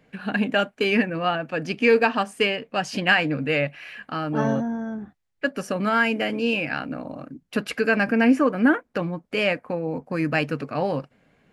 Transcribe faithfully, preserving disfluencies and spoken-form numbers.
間っていうのは、やっぱ時給が発生はしないので、ああの、あ、ちょっとその間に、あの、貯蓄がなくなりそうだなと思って、こう、こういうバイトとかを